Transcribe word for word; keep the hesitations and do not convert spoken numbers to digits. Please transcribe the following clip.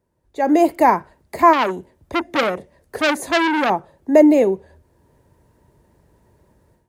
Jamaica, cau, pupur, croeshoelio, menyw.